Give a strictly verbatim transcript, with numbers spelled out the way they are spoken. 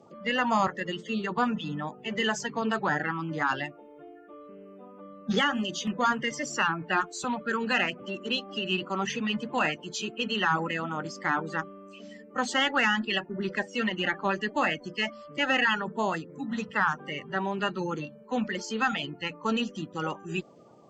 della morte del figlio bambino e della Seconda Guerra Mondiale. Gli anni cinquanta e sessanta sono per Ungaretti ricchi di riconoscimenti poetici e di lauree honoris causa. Prosegue anche la pubblicazione di raccolte poetiche che verranno poi pubblicate da Mondadori complessivamente con il titolo Vita.